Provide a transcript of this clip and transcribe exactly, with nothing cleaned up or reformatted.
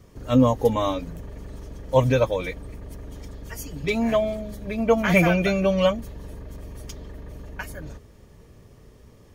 ano ako mag-order ako ulit. Ah, sige. Ding dong, ding dong, ding dong, ding dong lang. Asan ba?